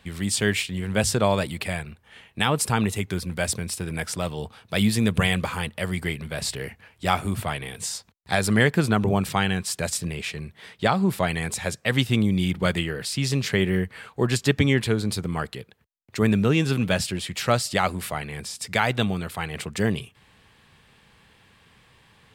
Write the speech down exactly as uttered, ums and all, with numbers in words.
You've researched and you've invested all that you can. Now it's time to take those investments to the next level by using the brand behind every great investor, Yahoo Finance. As America's number one finance destination, Yahoo Finance has everything you need, whether you're a seasoned trader or just dipping your toes into the market. Join the millions of investors who trust Yahoo Finance to guide them on their financial journey.